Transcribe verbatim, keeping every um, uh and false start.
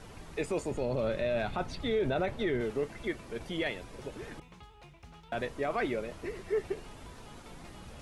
え、そうそうそう、えー、はちきゅう、ななきゅう、ろくきゅうって ティーアイ なんだよ。あれ、やばいよね。